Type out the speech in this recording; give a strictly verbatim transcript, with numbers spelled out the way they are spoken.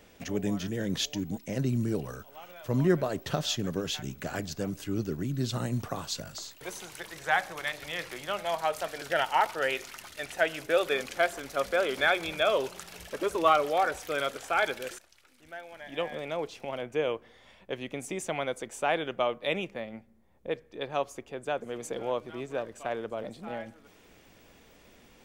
With engineering student Andy Mueller from nearby Tufts University guides them through the redesign process. This is exactly what engineers do. You don't know how something is going to operate until you build it and test it until failure. Now we know that there's a lot of water spilling out the side of this. You might want to You don't really know what you want to do. If you can see someone that's excited about anything, it, it helps the kids out. They maybe say, well, if he's that excited about engineering.